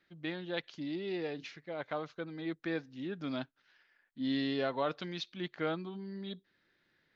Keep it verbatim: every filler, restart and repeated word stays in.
bem onde é que ir, a gente fica, acaba ficando meio perdido, né? E agora tu me explicando, me